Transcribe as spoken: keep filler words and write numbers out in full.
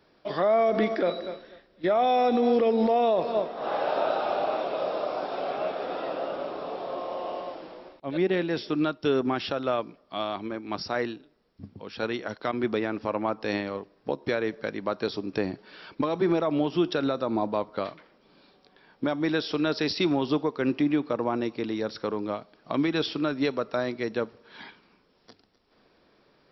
वहाबिका या नूर अल्लाह। अमीर अहले सुन्नत माशाल्लाह हमें मसाइल और शरई अहकाम भी बयान फरमाते हैं और बहुत प्यारी प्यारी बातें सुनते हैं। मगर अभी मेरा मौजू चल रहा था माँ बाप का। मैं अमीर सुन्नत से इसी मौजू को कंटिन्यू करवाने के लिए अर्ज़ करूँगा। अमीर सुन्नत ये बताएं कि जब